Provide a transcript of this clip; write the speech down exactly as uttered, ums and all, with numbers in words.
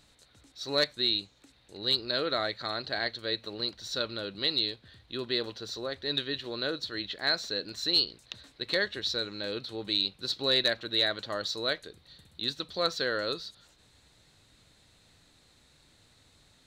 Select the link node icon to activate the link to subnode menu. You will be able to select individual nodes for each asset and scene. The character set of nodes will be displayed after the avatar is selected. Use the plus arrows